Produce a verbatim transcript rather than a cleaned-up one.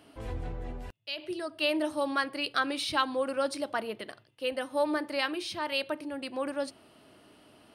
ఏపీలో కేంద్ర హోంమంత్రి అమిత్ షా మూడు రోజుల పర్యటన. కేంద్ర హోంమంత్రి అమిత్ షా రేపటి నుండి మూడు రోజుల